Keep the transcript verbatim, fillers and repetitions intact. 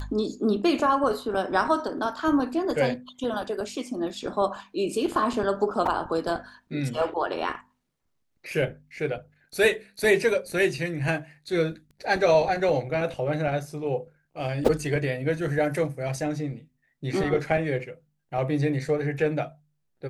你你被抓过去了，然后等到他们真的在验证了这个事情的时候，已经发生了不可挽回的结果了呀。嗯、是是的，所以所以这个所以其实你看，这个按照按照我们刚才讨论下来的思路，呃，有几个点，一个就是让政府要相信你，你是一个穿越者，嗯、然后并且你说的是真的，对